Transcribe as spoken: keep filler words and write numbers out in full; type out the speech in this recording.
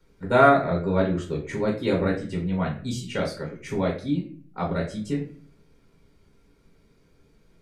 Когда говорю, что чуваки, обратите внимание, и сейчас скажу, чуваки, обратите